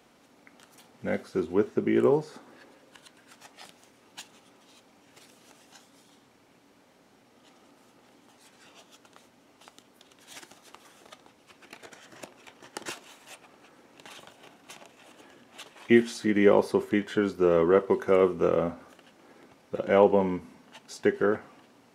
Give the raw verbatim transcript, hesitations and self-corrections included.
Next is With the Beatles. Each C D also features the replica of the, the album sticker.